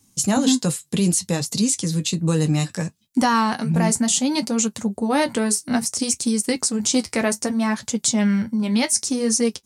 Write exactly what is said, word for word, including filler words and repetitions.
Объяснялось, mm-hmm. что, в принципе, австрийский звучит более мягко. Да, mm-hmm. произношение тоже другое. То есть австрийский язык звучит гораздо мягче, чем немецкий язык.